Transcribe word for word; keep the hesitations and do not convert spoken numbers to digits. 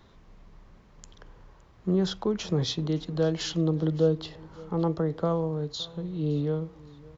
мне скучно сидеть и дальше наблюдать она прикалывается и ее